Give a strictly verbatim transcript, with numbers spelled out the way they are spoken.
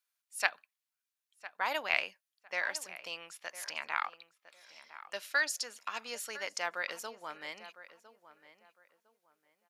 So, so right away, there are some things that stand out. The first is obviously that Deborah is a woman.